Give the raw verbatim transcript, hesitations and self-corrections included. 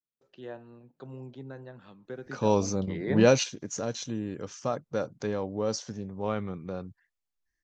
sekian kemungkinan yang hampir tidak Cause and we mungkin. actually, it's actually a fact that they are worse for the environment than